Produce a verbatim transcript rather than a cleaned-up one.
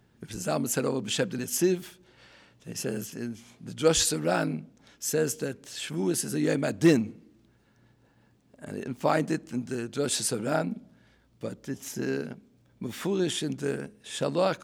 If the Zalman said over B'Shem Netziv, he says, in the Drush Saran says that Shavuos is a Yom Adin. And I didn't find it in the Drush Saran, but it's uh, Mefurish in the Shalach